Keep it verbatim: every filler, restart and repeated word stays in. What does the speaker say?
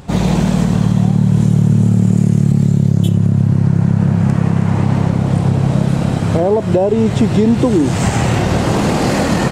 Pelep dari Cigintung.